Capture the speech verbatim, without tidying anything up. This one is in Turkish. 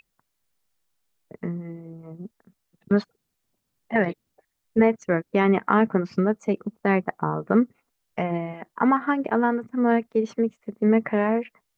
Eee, nas Evet, network yani ağ konusunda teknikler de aldım. Eee, ama hangi alanda tam olarak gelişmek istediğime karar